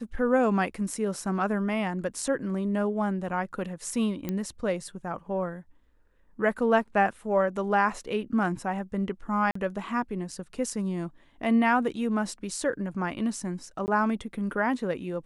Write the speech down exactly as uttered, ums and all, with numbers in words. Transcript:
The Perrault might conceal some other man, but certainly no one that I could have seen in this place without horror. Recollect that for the last eight months I have been deprived of the happiness of kissing you, and now that you must be certain of my innocence, allow me to congratulate you